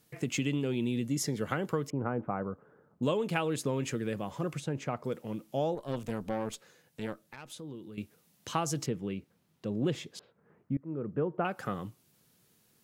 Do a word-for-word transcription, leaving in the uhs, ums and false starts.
that you didn't know you needed. These things are high in protein, high in fiber, low in calories, low in sugar. They have one hundred percent chocolate on all of their bars. They are absolutely, positively delicious. You can go to built dot com,